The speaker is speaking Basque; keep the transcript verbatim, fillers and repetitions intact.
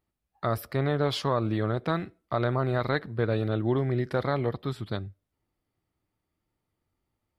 Azken erasoaldi honetan, alemaniarrek beraien helburu militarra lortu zuten.